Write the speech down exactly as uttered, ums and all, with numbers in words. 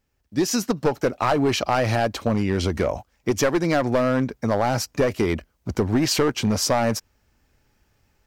This is the book that I wish I had twenty years ago. It's everything I've learned in the last decade with the research and the science.